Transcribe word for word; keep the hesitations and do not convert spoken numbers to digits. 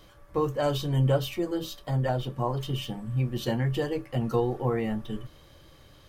Both as an industrialist and as a politician, he was energetic and goal-oriented.